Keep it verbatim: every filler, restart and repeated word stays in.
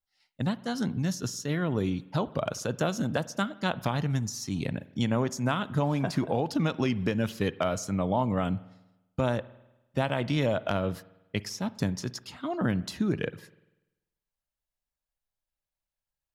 And that doesn't necessarily help us. That doesn't, that's not got vitamin C in it. You know, it's not going to ultimately benefit us in the long run. But that idea of acceptance, it's counterintuitive.